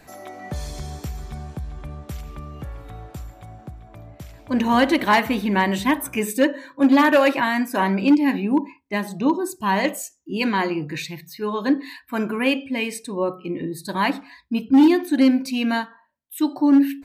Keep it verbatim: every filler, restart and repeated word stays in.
Und heute greife ich in meine Schatzkiste und lade euch ein zu einem Interview, das Doris Paltz, ehemalige Geschäftsführerin von Great Place to Work in Österreich, mit mir zu dem Thema Zukunft